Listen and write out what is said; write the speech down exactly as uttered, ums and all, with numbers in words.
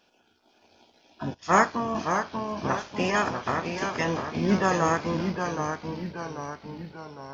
Haken, Haken, nach derartigen Niederlagen, Niederlagen, Niederlagen, Niederlagen.